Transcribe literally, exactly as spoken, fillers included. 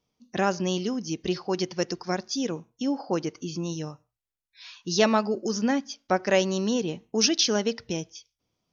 Разные люди приходят в эту квартиру и уходят из нее. Я могу узнать, по крайней мере, уже человек пять.